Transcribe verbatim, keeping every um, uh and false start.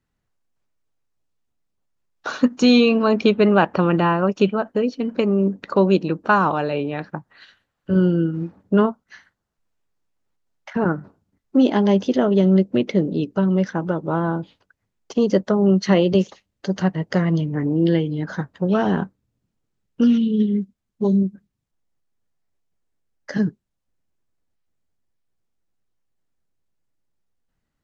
จริงบางทีเป็นหวัดธรรมดาก็คิดว่าเอ้ยฉันเป็นโควิดหรือเปล่าอะไรอย่างเงี้ยค่ะอืมเนาะค่ะมีอะไรที่เรายังนึกไม่ถึงอีกบ้างไหมคะแบบว่าที่จะต้องใช้ในสถานการณ์อย่างนั้นอะไรอย่างเงี้ยค่ะเพราะว่าอืมมันค่ะ